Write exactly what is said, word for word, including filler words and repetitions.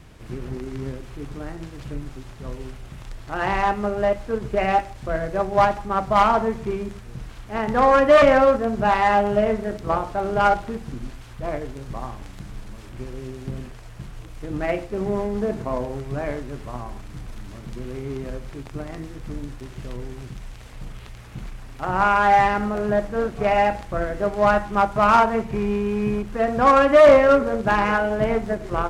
Beauty cleansing to show. I am a little shepherd to watch my father's sheep, and o'er the hills and valleys the flock I love to see. There's a balm of Gilead to make the wounded whole. There's a balm of Gilead to cleanse and to show. I am a little shepherd to watch my father's sheep, and o'er the hills and valleys the flock